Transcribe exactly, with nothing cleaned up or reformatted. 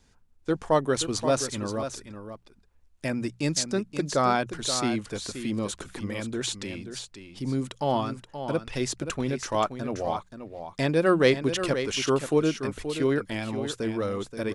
their progress was less interrupted. And the instant the god perceived that the females could command their steeds, he moved on at a pace between a trot and a walk, and at a rate which kept the sure-footed and peculiar animals they rode at a